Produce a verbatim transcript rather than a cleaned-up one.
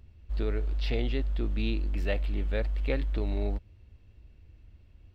to change it to be exactly vertical to move